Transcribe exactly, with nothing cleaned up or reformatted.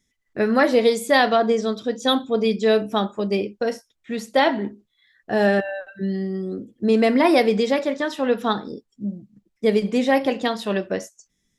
Euh, moi, j'ai réussi à avoir des entretiens pour des jobs, enfin pour des postes plus stables. Euh, mais même là, il y avait déjà quelqu'un sur le, enfin, il y avait déjà quelqu'un sur le poste.